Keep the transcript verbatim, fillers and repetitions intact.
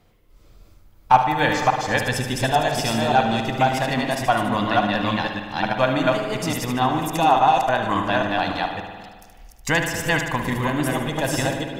Apiverse especifica la versión del app que utilizaremos para un runtime terminal. Actualmente existe una única A P I para el runtime Java. Threadster configura nuestra aplicación